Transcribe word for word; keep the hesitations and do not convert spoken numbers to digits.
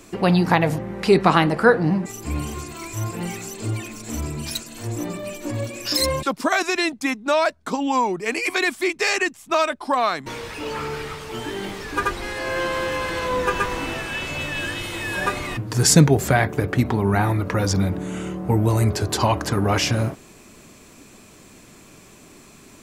When you kind of peek behind the curtain. The president did not collude, and even if he did, it's not a crime. The simple fact that people around the president were willing to talk to Russia